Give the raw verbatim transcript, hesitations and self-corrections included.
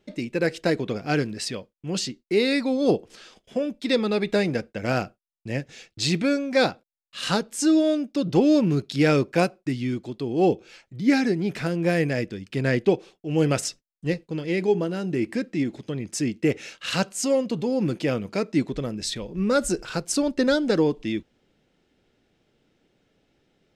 えていただきたいことがあるんですよ。もし英語を本気で学びたいんだったら、ね、自分が発音とどう向き合うかっていうことをリアルに考えないといけないと思います。ね、この英語を学んでいくっていうことについて、発音とどう向き合うのかっていうことなんですよ。まず発音って何だろうっていう